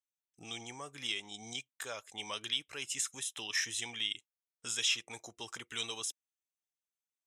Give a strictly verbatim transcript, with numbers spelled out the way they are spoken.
Но не могли они, никак не могли пройти сквозь толщу земли. Защитный купол крепленного